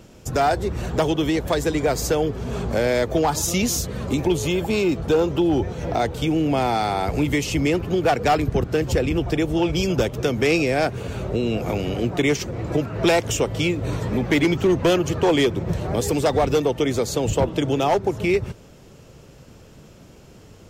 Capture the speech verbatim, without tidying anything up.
Da rodovia que faz a ligação é, com Assis, inclusive dando aqui uma, um investimento num gargalo importante ali no trevo Olinda, que também é um, um, um trecho complexo aqui no perímetro urbano de Toledo. Nós estamos aguardando autorização só do tribunal, porque